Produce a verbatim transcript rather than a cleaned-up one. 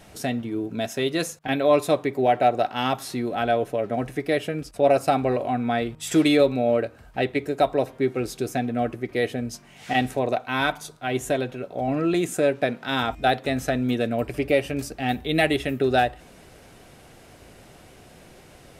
send you messages, and also pick what are the apps you allow for notifications. For example, on my studio mode, I pick a couple of people to send notifications, and for the apps, I selected only certain app that can send me the notifications. And in addition to that,